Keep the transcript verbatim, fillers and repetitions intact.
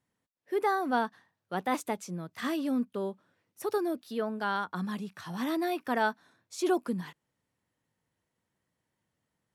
普段は私たちの体温と外の気温があまり変わらないから白くなる。